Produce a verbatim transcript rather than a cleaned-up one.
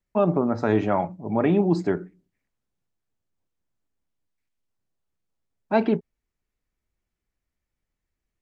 Quanto nessa região? Eu morei em Worcester. Ah, que